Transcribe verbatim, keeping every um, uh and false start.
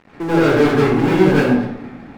the, the reason